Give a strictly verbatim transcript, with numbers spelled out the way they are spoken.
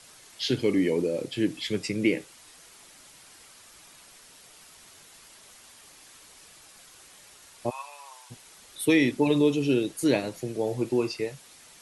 适合旅游的，就是什么景点？所以多伦多就是自然风光会多一些。